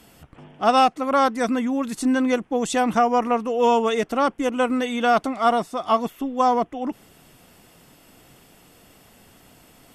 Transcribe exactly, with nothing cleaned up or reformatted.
Azatlyk radiosyna ýurt içinden gelip gowşan habarlarda owa etrap ýerlerinde ilatyň arasy agy suw waty urup